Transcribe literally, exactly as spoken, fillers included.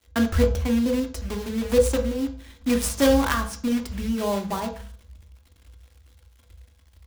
And pretending to believe this of me, you still ask me to be your wife?